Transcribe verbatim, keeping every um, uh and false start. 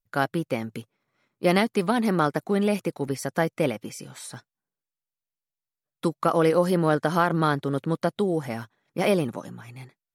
paikkaa pitempi ja näytti vanhemmalta kuin lehtikuvissa tai televisiossa. Tukka oli ohimoilta harmaantunut, mutta tuuhea ja elinvoimainen.